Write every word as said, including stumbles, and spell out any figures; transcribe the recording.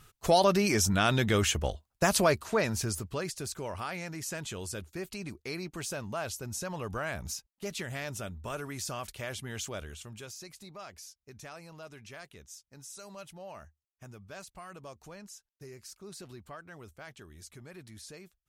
Quality is non-negotiable. That's why Quince is the place to score high-end essentials at fifty to eighty percent less than similar brands. Get your hands on buttery soft cashmere sweaters from just sixty bucks, Italian leather jackets, and so much more. And the best part about Quince, they exclusively partner with factories committed to safe,